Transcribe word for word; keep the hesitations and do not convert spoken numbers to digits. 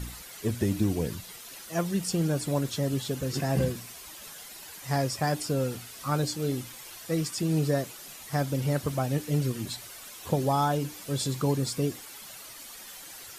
if they do win. Every team that's won a championship has had a has had to honestly face teams that have been hampered by injuries. Kawhi versus Golden State.